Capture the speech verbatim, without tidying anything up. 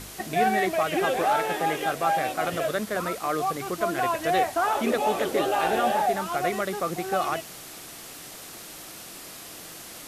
நீர்நிலை பாதுகாப்பு அறக்கட்டளை சார்பாக கடந்த புதன்கிழமை ஆலோசனை கூட்டம் நடைபெற்றது. இந்த கூட்டத்தில் அதிராம்பட்டினம் கடைமடை பகுதிக்கு